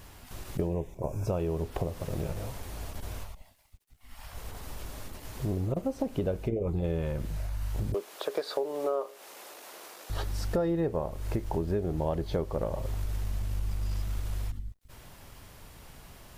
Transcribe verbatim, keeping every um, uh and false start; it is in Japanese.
ヨーロッパ、ザ・ヨーロッパだからね、あれは。長崎だけはね、ぶっちゃけそんなふつかいれば結構全部回れちゃうから、